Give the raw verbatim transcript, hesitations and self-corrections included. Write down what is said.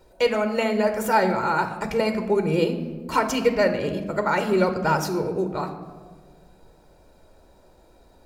e non nella che sai va a cleca puni quanti che dani perché mai lo da su uno